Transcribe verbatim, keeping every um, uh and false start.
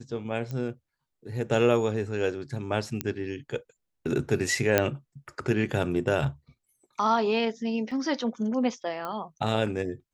좀 말씀해 달라고 해서 가지고 참 말씀드릴 까- 드릴 시간 드릴까 합니다. 아, 예, 선생님 평소에 좀 궁금했어요. 아, 네.